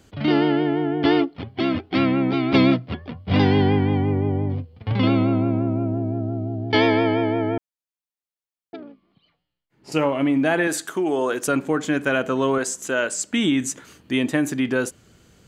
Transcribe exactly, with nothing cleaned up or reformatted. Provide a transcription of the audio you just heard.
So, I mean, that is cool. It's unfortunate that at the lowest uh, speeds, the intensity does